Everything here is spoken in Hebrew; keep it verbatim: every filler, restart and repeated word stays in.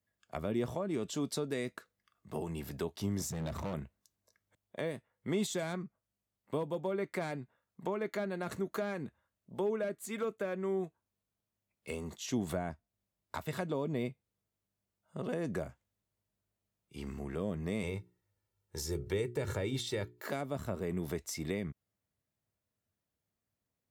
אבל יכול להיות שהוא צודק. בואו נבדוק אם זה נכון. אה, מי שם? בוא, בוא, בוא לכאן. בוא לכאן, אנחנו כאן. בואו להציל אותנו. אין תשובה. אף אחד לא עונה. רגע. אם הוא לא עונה, זה בטח האיש שעקב אחרינו וצילם.